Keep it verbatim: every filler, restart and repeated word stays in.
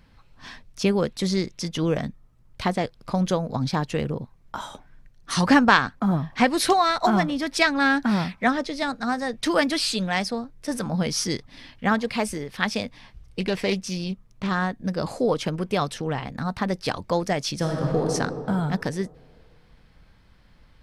结果就是蜘蛛人他在空中往下坠落。哦，好看吧？嗯，还不错啊。opening 就这样啦，嗯，然后他就这样，然后他突然就醒来说这怎么回事？然后就开始发现一个飞机。他那个货全部掉出来，然后他的脚勾在其中一个货上，嗯，那可是